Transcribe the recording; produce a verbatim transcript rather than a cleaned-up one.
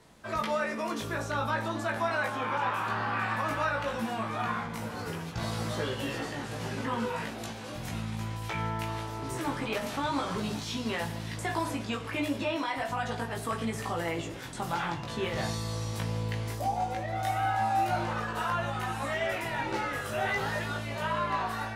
Acabou aí, vamos dispersar, vai, todo mundo sai fora daqui, vai! Vamos embora todo mundo! Vamos sair daqui. Não. Você não queria fama, bonitinha? Você conseguiu, porque ninguém mais vai falar de outra pessoa aqui nesse colégio, sua barraqueira.